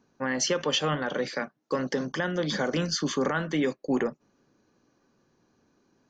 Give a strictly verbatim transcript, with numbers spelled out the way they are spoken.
Permanecí apoyado en la reja, contemplando el jardín susurrante y oscuro.